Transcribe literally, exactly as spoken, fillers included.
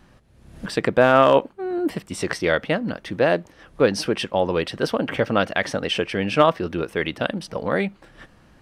Looks like about fifty, sixty R P M, not too bad. Go ahead and switch it all the way to this one. Careful not to accidentally shut your engine off. You'll do it thirty times, don't worry.